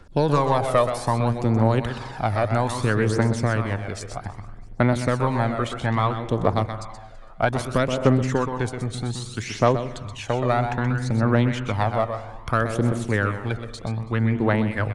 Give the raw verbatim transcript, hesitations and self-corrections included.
Although I felt somewhat annoyed, I had no serious anxiety at this time. When several members came out of the hut, I dispatched them short distances to shout, show lanterns, and arranged to have a paraffin flare lit on Wind Vane Hill.